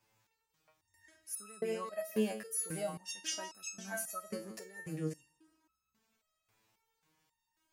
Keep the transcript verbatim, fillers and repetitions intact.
Zure biografiek zure homosexualtasuna zor digutela dirudi.